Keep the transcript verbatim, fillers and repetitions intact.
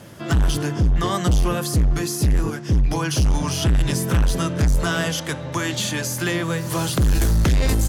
Однажды, но нашла в себе силы. Больше уже не страшно, ты знаешь, как быть счастливой. Важно любить